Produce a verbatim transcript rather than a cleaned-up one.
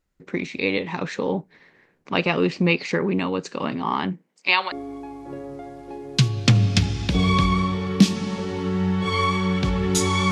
appreciated how she'll like at least make sure we know what's going on. And when